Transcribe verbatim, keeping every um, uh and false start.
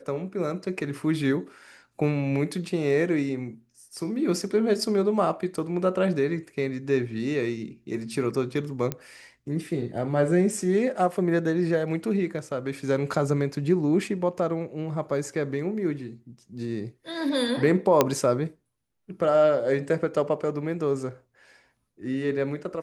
tão pilantra que ele fugiu com muito dinheiro e sumiu, simplesmente sumiu do mapa e todo mundo atrás dele, quem ele devia e, e ele tirou todo o dinheiro do banco. Enfim, a- mas em si a família dele já é muito rica, sabe? Eles fizeram um casamento de luxo e botaram um, um rapaz que é bem humilde, de Uhum. bem pobre, sabe? Pra interpretar o papel do Mendoza. E ele é muito